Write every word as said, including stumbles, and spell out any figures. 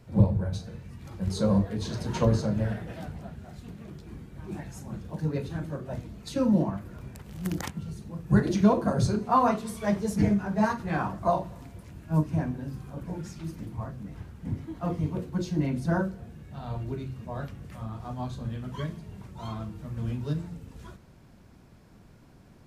well rested. And so it's just a choice I made. Excellent. Okay, we have time for like two more. Just, where did you go, Carson? Oh, I just I just came. I'm back now. Oh. Okay, I'm gonna. Oh, excuse me. Pardon me. Okay, what, what's your name, sir? Uh, Woody Clark. Uh, I'm also an immigrant um, from New England.